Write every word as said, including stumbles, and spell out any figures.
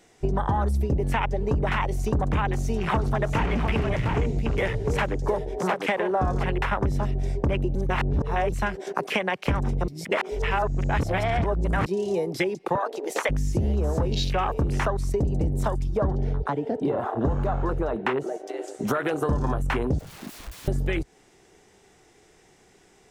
My artists feed the top and lead the hottest seat. My policy hoes find a partner people. Yeah, sabe go my catalog honey pounds. Nigga got high time. I cannot count. How I working out G and J Park, keep it sexy and way sharp from Seoul City to Tokyo. Yeah, woke up looking like this. Dragons all over my skin. Space.